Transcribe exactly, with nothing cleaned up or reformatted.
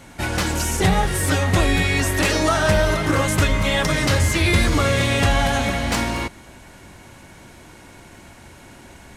Сердцевые стрела просто невыносимая.